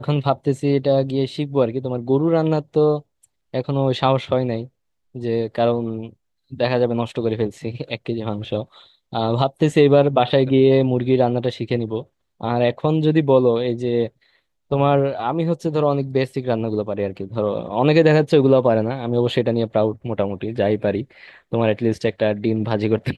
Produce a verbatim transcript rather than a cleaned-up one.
এখন ভাবতেছি এটা গিয়ে শিখবো আর কি। তোমার গরু রান্নার তো এখনো সাহস হয় নাই, যে কারণ দেখা যাবে নষ্ট করে ফেলছি এক কেজি মাংস। আহ ভাবতেছি এবার বাসায় গিয়ে মুরগি রান্নাটা শিখে নিব। আর এখন যদি বলো এই যে তোমার, আমি হচ্ছে ধরো অনেক বেসিক রান্নাগুলো পারি আর কি। ধরো অনেকে দেখা যাচ্ছে ওগুলো পারে না, আমি অবশ্যই এটা নিয়ে প্রাউড, মোটামুটি যাই পারি। তোমার লিস্ট একটা ডিম ভাজি করতে